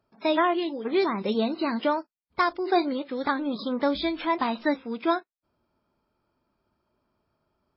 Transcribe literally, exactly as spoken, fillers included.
在二月五日晚的演讲中，大部分民主党女性都身穿白色服装。